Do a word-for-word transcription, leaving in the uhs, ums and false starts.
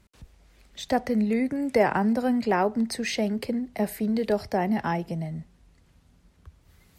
Statt den Lügen der anderen Glauben zu schenken, erfinde doch deine eigenen.